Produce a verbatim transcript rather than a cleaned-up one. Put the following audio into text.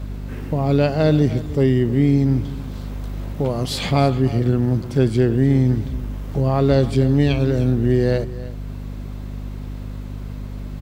وعلى آله الطيبين وأصحابه المنتجبين وعلى جميع الأنبياء